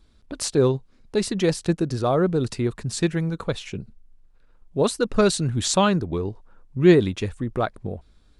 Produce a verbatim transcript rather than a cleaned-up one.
But still, they suggested the desirability of considering the question: was the person who signed the will really Geoffrey Blackmore?